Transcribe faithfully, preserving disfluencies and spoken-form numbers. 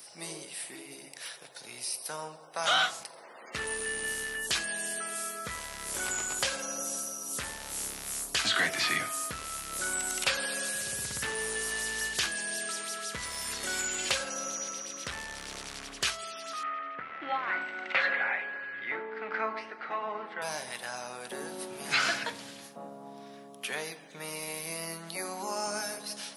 me free, but please don't bite. It's great to see you. Why? Sky, you can coax the cold right out of me. Drape me in your warmth,